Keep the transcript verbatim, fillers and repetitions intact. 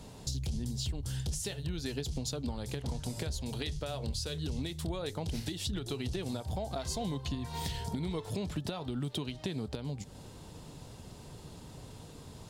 Une émission sérieuse et responsable dans laquelle quand on casse, on répare, on salit, on nettoie et quand on défie l'autorité, on apprend à s'en moquer. Nous nous moquerons plus tard de l'autorité, notamment du